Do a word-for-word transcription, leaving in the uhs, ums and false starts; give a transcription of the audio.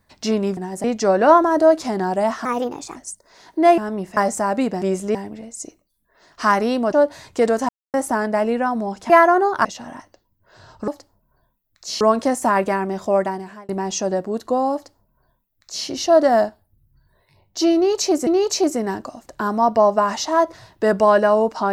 جینی نظری جلو آمد و کنار هری نشست. نی هم میفهمید عصبی به ویزلی میرسید. هری مطمئن شد که دو طرف صندلی را محکم گران و اشارت. گفت رون که سرگرم خوردن حلیمه شده بود گفت چی شده؟ جینی چیزی, چیزی نگفت اما با وحشت به بالا و پایین